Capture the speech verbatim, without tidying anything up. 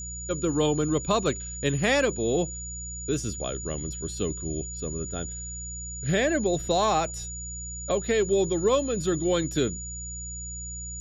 of the Roman Republic. And Hannibal, this is why Romans were so cool some of the time. Hannibal thought, okay, well, the Romans are going to